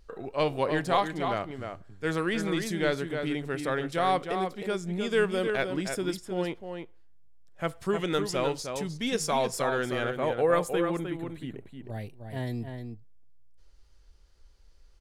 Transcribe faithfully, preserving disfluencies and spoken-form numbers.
of what, of you're, talking what you're talking about. about. There's a reason There's these two guys are competing for a starting job, and it's because neither of them, at least to this point, have proven themselves to be a solid starter in the N F L, or else they wouldn't be competing. Right, right. And and